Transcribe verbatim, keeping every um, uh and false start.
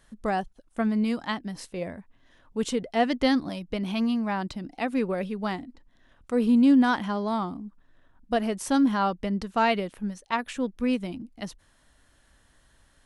breath from a new atmosphere, which had evidently been hanging round him everywhere he went, for he knew not how long, but had somehow been divided from his actual breathing as